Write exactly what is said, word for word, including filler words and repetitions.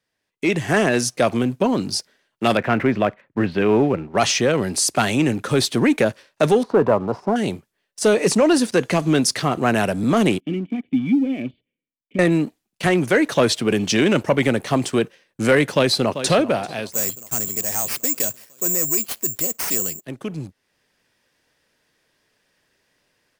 It has government bonds. And other countries like Brazil and Russia and Spain and Costa Rica have also done the same. So it's not as if that governments can't run out of money. And in fact, the U S can, came very close to it in June and probably going to come to it very close in close October, October as they can't even get a House Speaker when they reached the debt ceiling and couldn't.